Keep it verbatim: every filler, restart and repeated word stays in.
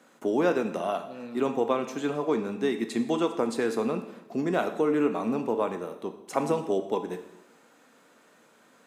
보호해야 된다. 음. 이런 법안을 추진하고 있는데 이게 진보적 단체에서는 국민의 알 권리를 막는 법안이다. 또 삼성보호법이다.